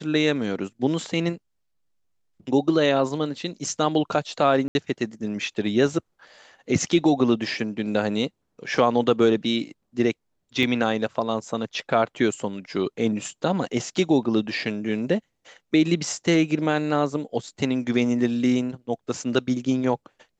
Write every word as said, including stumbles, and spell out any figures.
hatırlayamıyoruz. Bunu senin Google'a yazman için İstanbul kaç tarihinde fethedilmiştir yazıp eski Google'ı düşündüğünde hani şu an o da böyle bir direkt Gemini ile falan sana çıkartıyor sonucu en üstte ama eski Google'ı düşündüğünde belli bir siteye girmen lazım. O sitenin güvenilirliğin noktasında bilgin yok.